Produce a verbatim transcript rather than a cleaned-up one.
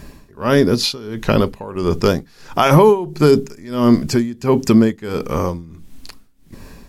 right? That's uh, kind of part of the thing. I hope that, you know, to, you hope to make a, um,